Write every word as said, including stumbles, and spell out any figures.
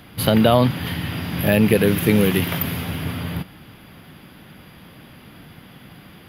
sundown and get everything ready.